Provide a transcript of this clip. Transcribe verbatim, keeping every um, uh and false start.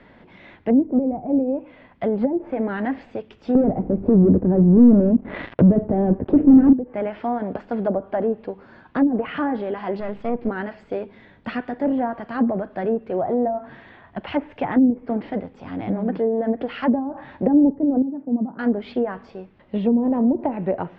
بالنسبة لإلي الجلسة مع نفسي كتير أساسية، بتغذيني. بت... كيف بنعبي التليفون بس تفضى بطاريته، أنا بحاجة لهالجلسات مع نفسي حتى ترجع تتعبى بطاريتي، وإلا بحس كأني استنفدت، يعني إنه مثل مثل حدا دمه كله نزف وما بقى عنده شيء يعطيه. جمانة متعبة